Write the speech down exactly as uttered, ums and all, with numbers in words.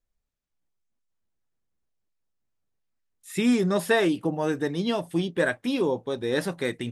Sí, no sé, y como desde niño fui hiperactivo, pues de esos que te